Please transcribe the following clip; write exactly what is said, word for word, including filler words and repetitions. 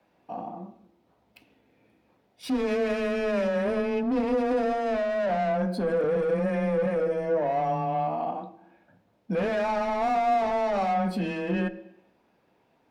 啊，消灭罪恶，亮起